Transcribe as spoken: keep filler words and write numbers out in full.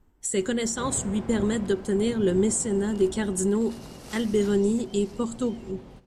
Ces connaissances lui permettent d'obtenir le mécénat des cardinaux Alberoni et Portoru.